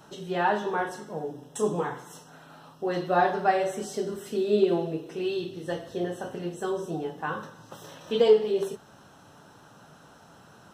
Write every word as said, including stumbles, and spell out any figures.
De viagem, o Márcio, oh, o Márcio, o Eduardo vai assistindo filme, clipes aqui nessa televisãozinha, tá? E daí eu tenho esse